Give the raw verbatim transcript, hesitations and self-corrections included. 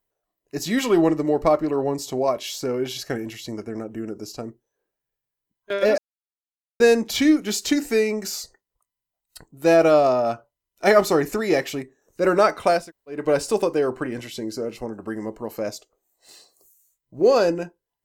It's usually one of the more popular ones to watch, so it's just kind of interesting that they're not doing it this time. Yeah, and then two, just two things that, uh, I, I'm sorry, three actually, that are not classic related, but I still thought they were pretty interesting, so I just wanted to bring them up real fast. One